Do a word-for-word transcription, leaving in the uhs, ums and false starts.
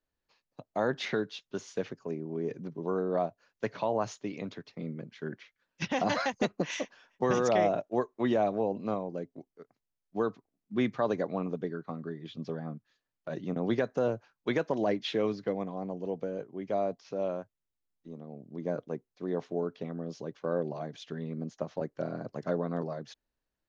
Our church specifically, we we're uh, they call us the entertainment church. Uh, That's we're great. uh we're we, yeah, well, no, like we're we probably got one of the bigger congregations around. But you know, we got the we got the light shows going on a little bit. We got uh you know, we got like three or four cameras like for our live stream and stuff like that. Like I run our live stream.